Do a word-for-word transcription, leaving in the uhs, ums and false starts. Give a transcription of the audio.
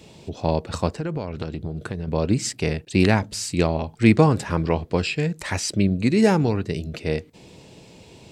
ها به خاطر بارداری ممکنه با ریسک ریلپس یا ریباند همراه باشه، تصمیم گیری در مورد اینکه